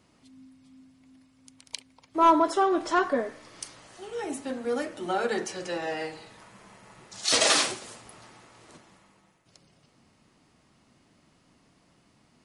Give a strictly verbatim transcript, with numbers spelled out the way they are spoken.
Mom, what's wrong with Tucker? Oh, he's been really bloated today.